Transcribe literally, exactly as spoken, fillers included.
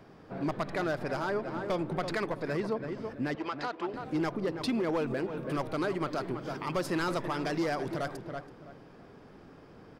mapatikano ya fedha hayo, kupatikana kwa fedha hizo, na Jumatatu inakuja timu ya World Bank, tunakutana nayo Jumatatu ambayo inaanza kuangalia utaratibu